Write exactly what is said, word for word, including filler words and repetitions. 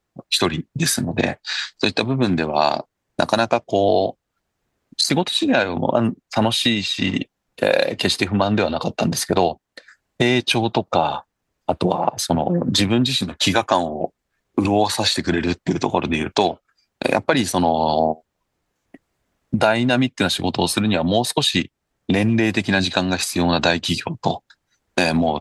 一人ですので、そういった部分では、なかなかこう、仕事自体は楽しいし、えー、決して不満ではなかったんですけど、成長とか、あとはその自分自身の飢餓感を潤させてくれるっていうところで言うと、やっぱりその、ダイナミックな仕事をするにはもう少し年齢的な時間が必要な大企業と、えー、もう